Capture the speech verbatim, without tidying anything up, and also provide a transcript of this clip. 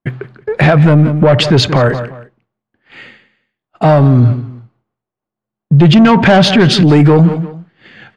have them watch this part. Um, did you know, Pastor, it's legal